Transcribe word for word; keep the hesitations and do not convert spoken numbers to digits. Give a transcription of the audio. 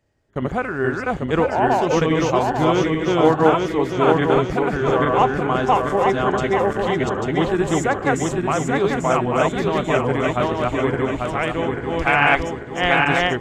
competitors, it'll also show you how good or so good your competitors are optimized for a particular keyword, which is exactly what my videos by what I use on video has a title, tag, and description.